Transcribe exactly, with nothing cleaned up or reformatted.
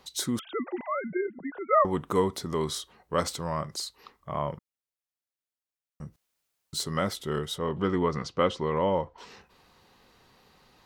too simple-minded, because I would go to those restaurants um, semester, so it really wasn't special at all.